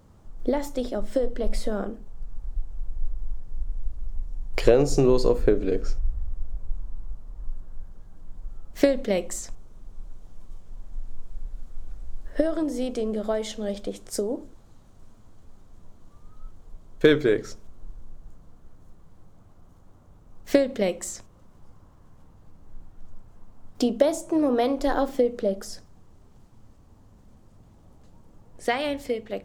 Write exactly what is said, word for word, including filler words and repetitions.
Lass dich auf Filmplex hören. Grenzenlos auf Filmplex. Filmplex. Hören Sie den Geräuschen richtig zu? Filmplex. Filmplex. Die besten Momente auf Filmplex. Sei ein Filmplex.